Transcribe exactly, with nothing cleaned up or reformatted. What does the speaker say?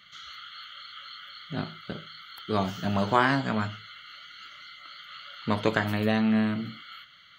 Đó, rồi đang mở khóa các bạn. Một tô cần này đang